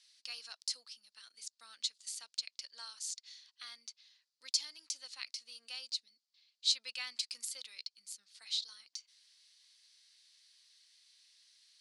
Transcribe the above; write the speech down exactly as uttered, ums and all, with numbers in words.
gave up talking about this branch of the subject at last, and, returning to the fact of the engagement, she began to consider it in some fresh light.